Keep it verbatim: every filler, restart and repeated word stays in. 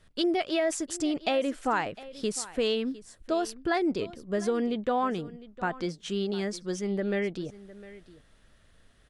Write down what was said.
In the year sixteen eighty-five, his fame, though splendid, was only dawning, but his genius was in the meridian.